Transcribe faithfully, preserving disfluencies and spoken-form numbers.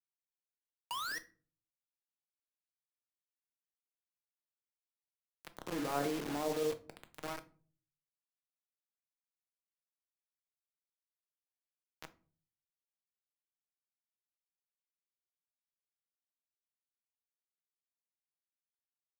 Body model